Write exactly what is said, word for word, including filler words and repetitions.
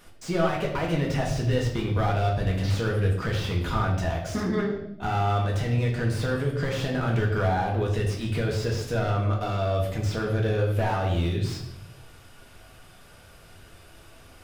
So, you know, I can, I can attest to this being brought up in a conservative Christian context. Mm-hmm. Um, attending a conservative Christian undergrad with its ecosystem of conservative values